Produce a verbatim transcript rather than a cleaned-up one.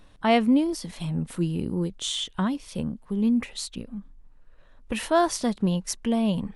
I have news of him for you which I think will interest you. But first let me explain.